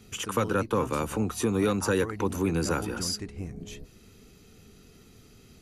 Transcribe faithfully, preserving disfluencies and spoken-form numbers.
kwadratowa, funkcjonująca jak podwójny zawias.